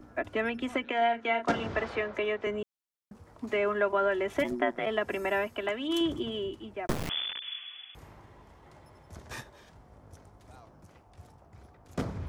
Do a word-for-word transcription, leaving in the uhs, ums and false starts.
Yo me quise quedar ya con la impresión que yo tenía de un lobo adolescente de la primera vez que la vi y, y ya.